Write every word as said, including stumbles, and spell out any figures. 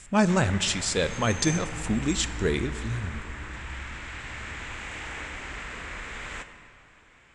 My lamb, she said, my dear, foolish, brave lamb.